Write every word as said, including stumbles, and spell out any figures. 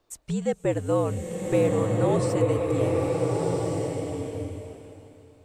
Pide perdón, pero no se detiene.